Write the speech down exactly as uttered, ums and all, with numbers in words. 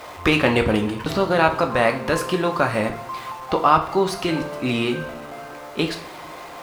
पे करने पड़ेंगे। दोस्तों अगर आपका बैग दस किलो का है तो आपको उसके लिए एक